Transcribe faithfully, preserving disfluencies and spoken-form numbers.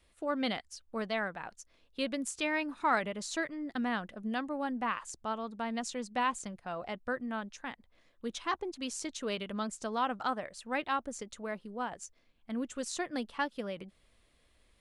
four minutes or thereabouts, he had been staring hard at a certain amount of number one Bass bottled by Messrs. Bass and Co. at Burton-on-Trent, which happened to be situated amongst a lot of others right opposite to where he was, and which was certainly calculated